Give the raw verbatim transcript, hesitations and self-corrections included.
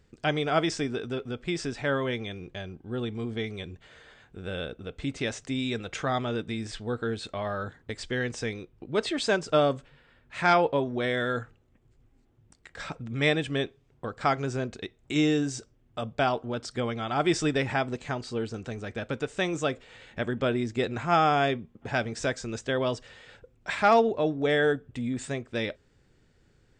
I mean, obviously the, the, the piece is harrowing and, and really moving, and the the P T S D and the trauma that these workers are experiencing. What's your sense of how aware co- management or Cognizant is about what's going on? Obviously they have the counselors and things like that, but the things like everybody's getting high, having sex in the stairwells, how aware do you think they